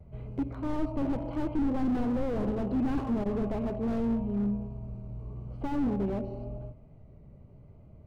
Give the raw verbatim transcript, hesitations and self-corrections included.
Because they have taken away my Lord, and I do not know where they have laid him. Saying this,